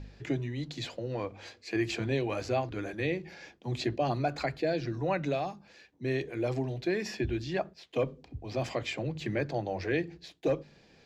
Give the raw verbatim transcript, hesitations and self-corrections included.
nuits qui seront euh, sélectionnées au hasard de l'année. Donc c'est pas un matraquage, loin de là, mais la volonté c'est de dire stop aux infractions qui mettent en danger, stop